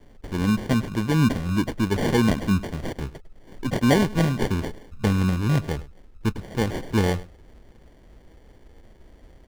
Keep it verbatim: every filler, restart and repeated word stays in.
still in front of the window which we were so much interested. It's no wonder, being in a window, with the first floor.